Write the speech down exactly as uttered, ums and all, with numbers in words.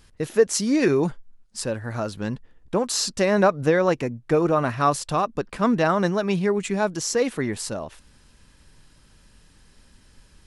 "If it's you," said her husband, "don't stand up there like a goat on a housetop, but come down and let me hear what you have to say for yourself."